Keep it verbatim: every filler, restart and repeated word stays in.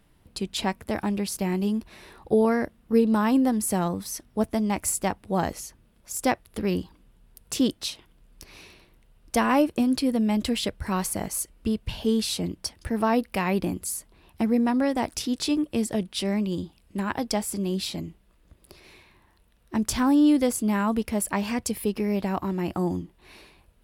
to check their understanding or remind themselves what the next step was. Step three, teach. Dive into the mentorship process. Be patient, provide guidance, and remember that teaching is a journey, not a destination. I'm telling you this now because I had to figure it out on my own.